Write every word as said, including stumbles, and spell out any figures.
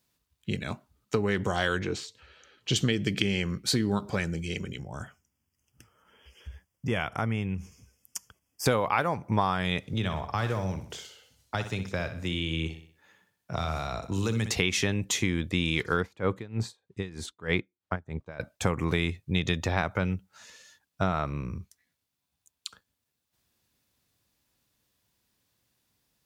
you know, the way Briar just just made the game so you weren't playing the game anymore. Yeah, I mean, so I don't mind, you know, I don't, I think that the uh, limitation to the Earth tokens is great. I think that totally needed to happen. Um,